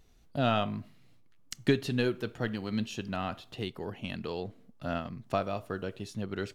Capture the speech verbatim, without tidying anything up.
Um, good to note that pregnant women should not take or handle um, five alpha reductase inhibitors